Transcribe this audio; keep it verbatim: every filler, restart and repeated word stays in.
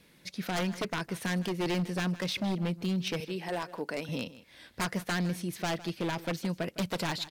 की फायरिंग से पाकिस्तान के ज़ेरे इंतजाम कश्मीर में तीन शहरी हलाक हो गए हैं। पाकिस्तान ने सीज़फायर की खिलाफ वर्जियों पर एहतजाज